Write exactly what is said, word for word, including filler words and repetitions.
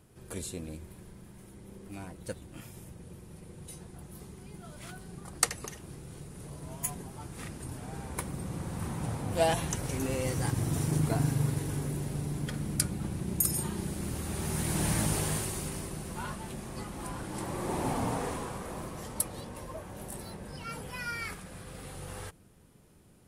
Di sini macet. Ya, ini tak buka.